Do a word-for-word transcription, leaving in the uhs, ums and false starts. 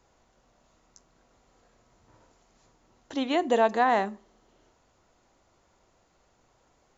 привет дорогая